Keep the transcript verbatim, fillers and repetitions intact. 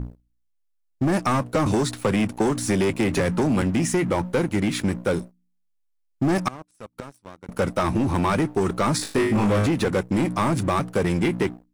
मैं आपका होस्ट फरीदकोट जिले के जैतो मंडी से डॉक्टर गिरीश मित्तल। मैं आप सबका स्वागत करता हूं हमारे पॉडकास्ट टेक्नोलॉजी जगत में। आज बात करेंगे टेक